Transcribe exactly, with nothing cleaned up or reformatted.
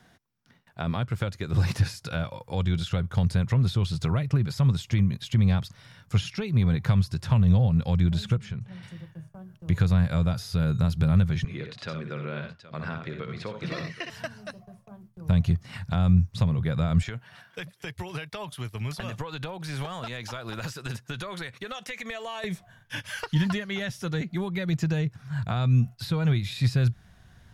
Um, I prefer to get the latest uh, audio-described content from the sources directly, but some of the stream, streaming apps frustrate me when it comes to turning on audio description. Because I oh that's uh, that's been Anavision here to tell me they're uh, unhappy about me talking about it. Thank you. Um, someone will get that, I'm sure. They, they brought their dogs with them as well. And they brought the dogs as well. Yeah, exactly. That's the, the dogs. Are, you're not taking me alive. You didn't get me yesterday. You won't get me today. Um, so anyway, she says,